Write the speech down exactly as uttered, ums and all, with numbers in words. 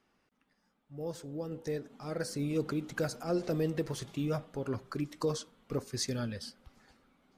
Most Wanted ha recibido críticas altamente positivas por los críticos profesionales.